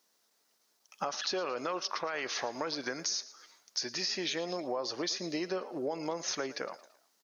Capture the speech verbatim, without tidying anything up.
After an outcry from residents, the decision was rescinded one month later.